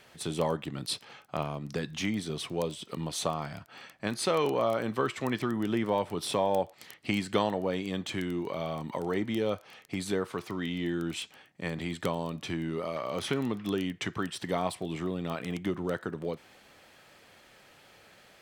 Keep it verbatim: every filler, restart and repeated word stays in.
his arguments um, that Jesus was a Messiah. And so uh, in verse twenty-three, we leave off with Saul. He's gone away into um, Arabia. He's there for three years, and he's gone to, uh, assumedly, to preach the gospel. There's really not any good record of what